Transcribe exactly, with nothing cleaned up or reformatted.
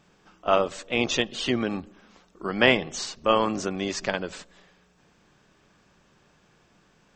of ancient human remains, bones and these kind of